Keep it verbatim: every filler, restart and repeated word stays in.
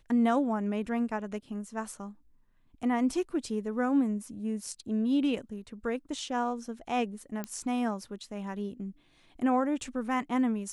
and no one may drink out of the king's vessel. In antiquity, the Romans used immediately to break the shells of eggs and of snails which they had eaten, in order to prevent enemies